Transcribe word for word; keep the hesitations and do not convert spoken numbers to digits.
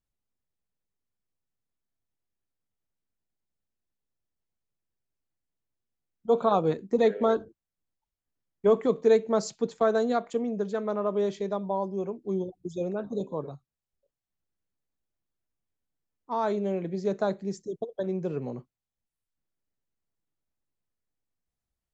Yok abi, direktmen yok yok direktmen Spotify'dan yapacağım, indireceğim, ben arabaya şeyden bağlıyorum uygulama üzerinden direkt orada. Aynen öyle. Biz yeter ki liste yapalım, ben indiririm onu.